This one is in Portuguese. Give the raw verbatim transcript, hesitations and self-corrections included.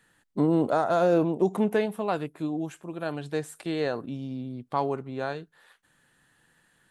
Hum, ah, ah, hum, o que me têm falado é que os programas de S Q L e Power B I